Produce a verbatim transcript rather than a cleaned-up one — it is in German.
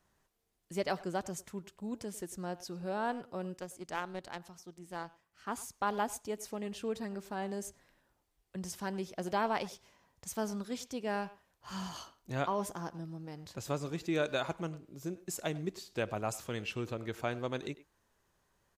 sie hat auch gesagt, das tut gut, das jetzt mal zu hören und dass ihr damit einfach so dieser Hassballast jetzt von den Schultern gefallen ist. Und das fand ich, also da war ich, das war so ein richtiger oh, ja, Ausatmen-Moment. Das war so ein richtiger, da hat man, sind, ist einem mit der Ballast von den Schultern gefallen, weil man